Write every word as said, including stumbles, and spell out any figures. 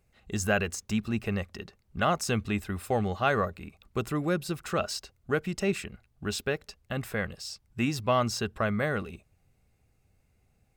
is that it's deeply connected, not simply through formal hierarchy, but through webs of trust, reputation, respect, and fairness. These bonds sit primarily